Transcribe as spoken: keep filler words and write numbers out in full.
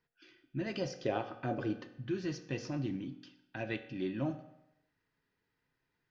Madagascar abrite deux espèces endémiques avec les lampraies.